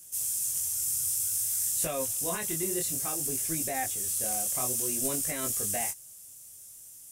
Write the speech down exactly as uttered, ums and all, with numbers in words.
So we'll have to do this in probably three batches, uh, probably one pound per batch.